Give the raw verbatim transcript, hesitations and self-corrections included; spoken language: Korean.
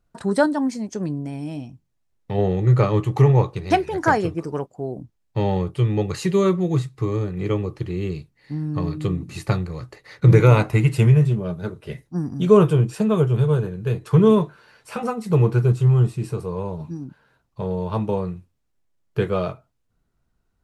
도전 정신이 좀 있네. 어, 그러니까 어, 좀 그런 것 같긴 해. 약간 캠핑카 좀, 얘기도 그렇고. 어, 좀 뭔가 시도해보고 싶은 이런 것들이 어, 좀 음, 비슷한 것 같아. 그럼 음, 내가 되게 재밌는 질문 한번 해볼게. 음, 음, 이거는 좀 생각을 좀 해봐야 되는데 전혀 상상치도 못했던 질문일 수 있어서 음. 어, 한번 내가